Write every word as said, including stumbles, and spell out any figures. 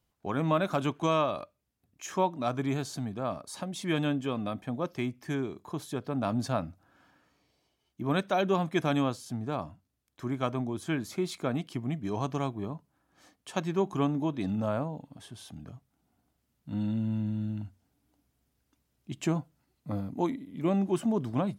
오랜만에 가족과 추억 나들이 했습니다. 삼십여 년 전 남편과 데이트 코스였던 남산. 이번에 딸도 함께 다녀왔습니다. 둘이 가던 곳을 세 시간이 기분이 묘하더라고요. 차디도 그런 곳 있나요? 하셨습니다. 음, 있죠. 네, 뭐 이런 곳은 뭐 누구나 있,